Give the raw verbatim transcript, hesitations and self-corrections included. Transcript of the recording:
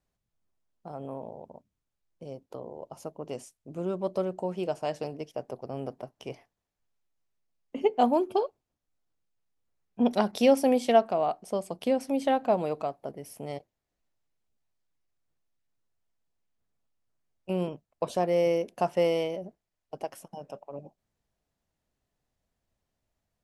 あの、えっと、あそこです。ブルーボトルコーヒーが最初にできたとこなんだったっけ？え、あ、本当？うん、あ、清澄白河。そうそう、清澄白河も良かったですね。うん、おしゃれカフェがたくさんあるところ。